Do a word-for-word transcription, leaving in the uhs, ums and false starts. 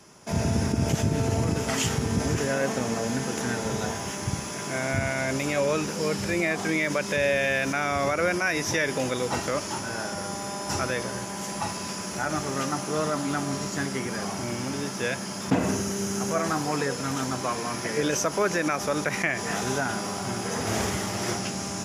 ஒன்றும் பிரச்சனை இல்லைல்ல. நீங்கள் ஓல்டு ஓட்டுறீங்க ஏற்றுவீங்க, பட்டு நான் வரவேன்னா ஈஸியாக இருக்கும் உங்களுக்கு கொஞ்சம். அதே காரணம் சொல்கிறேன்னா ப்ரோக்ராமிங்லாம் முடிஞ்சிச்சான்னு கேட்குறாரு. முடிஞ்சிச்சு. அப்புறம் நான் மோல்டு ஏற்றுனா என்ன ப்ராப்ளம்? இல்லை, சப்போஸ் நான் சொல்கிறேன் அதுதான்.